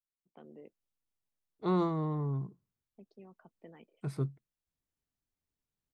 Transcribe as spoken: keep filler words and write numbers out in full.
たんで、うん。最近は買ってないです。あ、そう。